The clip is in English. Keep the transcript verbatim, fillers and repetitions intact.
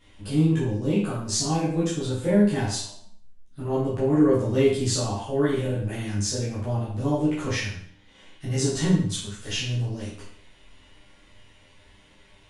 and came to a lake on the side of which was a fair castle. And on the border of the lake he saw a hoary-headed man sitting upon a velvet cushion, and his attendants were fishing in the lake.